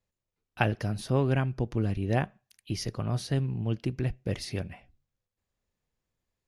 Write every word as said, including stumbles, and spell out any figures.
Alcanzó gran popularidad y se conocen múltiples versiones.